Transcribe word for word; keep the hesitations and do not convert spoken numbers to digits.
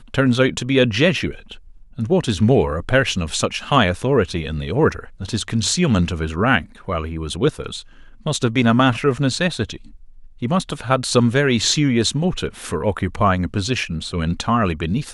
turns out to be a Jesuit, and what is more, a person of such high authority in the order that his concealment of his rank while he was with us must have been a matter of necessity. He must have had some very serious motive for occupying a position so entirely beneath